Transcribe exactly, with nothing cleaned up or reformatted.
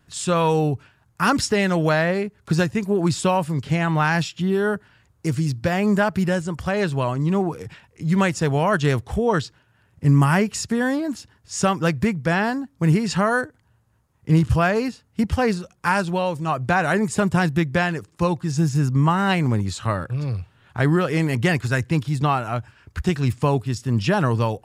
So I'm staying away because I think what we saw from Cam last year, if he's banged up, he doesn't play as well. And you know, you might say, well, R J, of course, in my experience, some like Big Ben, when he's hurt and he plays, he plays as well, if not better. I think sometimes Big Ben, it focuses his mind when he's hurt. Mm. I really, and again, because I think he's not uh, particularly focused in general, though